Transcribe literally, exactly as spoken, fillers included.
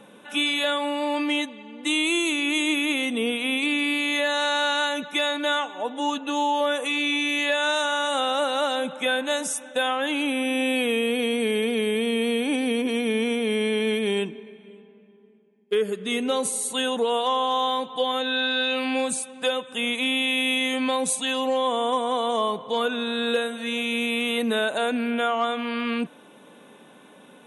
يوم الدين إياك نعبد وإياك نستعين اهدنا الصراط المستقيم صراط الذين أنعمت